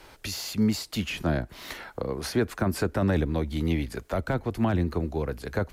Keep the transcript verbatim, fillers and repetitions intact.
пессимистичное. Свет в конце тоннеля многие не видят. А как вот в маленьком городе? Как